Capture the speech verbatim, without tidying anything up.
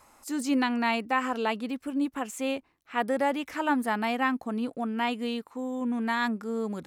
जुजिनांनाय दाहार लागिरिफोरनि फारसे हादोरारि खालामजानाय रांख'नि अननाय गैयैखौ नुना आं गोमोदों।